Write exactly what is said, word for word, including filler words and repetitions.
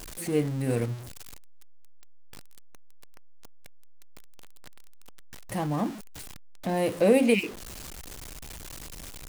Silelim diyorum. Tamam. Ee, öyle